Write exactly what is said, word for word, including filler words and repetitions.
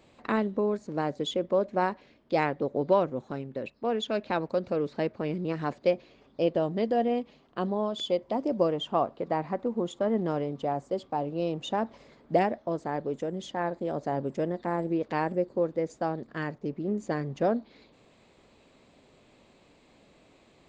البرز، وزش باد و گرد و غبار رو خواهیم داشت. بارش‌ها کماکان تا روزهای پایانی هفته ادامه داره، اما شدت بارش‌ها که در حد هشدار نارنجی هستش برای امشب در آذربایجان شرقی، آذربایجان غربی، غرب کردستان، اردبیل، زنجان